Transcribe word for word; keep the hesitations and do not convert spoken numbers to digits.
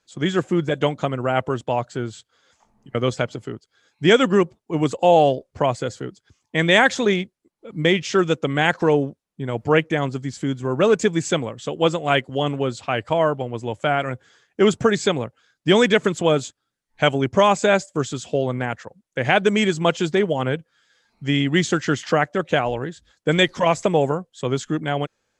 So these are foods that don't come in wrappers, boxes, you know, those types of foods. The other group, it was all processed foods. And they actually made sure that the macro, you know, breakdowns of these foods were relatively similar. So it wasn't like one was high carb, one was low fat, or it was pretty similar. The only difference was heavily processed versus whole and natural. They had the meat as much as they wanted. The researchers tracked their calories. Then they crossed them over. So this group now went